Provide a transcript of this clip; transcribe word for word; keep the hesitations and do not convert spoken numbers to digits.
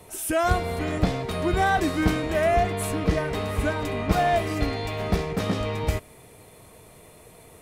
Something without even